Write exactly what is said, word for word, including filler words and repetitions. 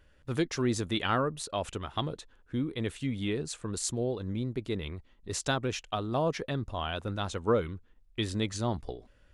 The victories of the Arabs after Muhammad, who in a few years from a small and mean beginning established a larger empire than that of Rome, is an example.